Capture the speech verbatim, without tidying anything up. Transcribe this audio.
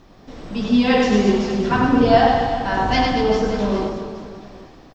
be here to, to come here. Uh, thank you also for